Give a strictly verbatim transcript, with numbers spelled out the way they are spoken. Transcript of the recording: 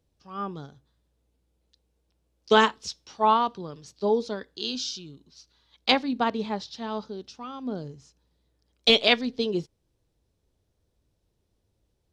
trauma. That's problems. Those are issues. Everybody has childhood traumas, and everything is